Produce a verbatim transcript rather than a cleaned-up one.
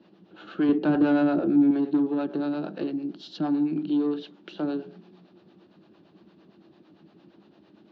fritada, medu vada, and some samgyeopsal.